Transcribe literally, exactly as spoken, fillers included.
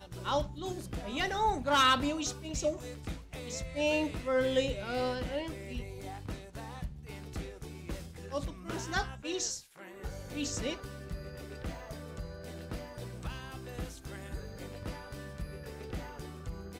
Outlaws. Ayan o, oh, grabe yung Sphinx. Oh. Sphinx, Pearly, uh, ano yung auto translate, please. Reset.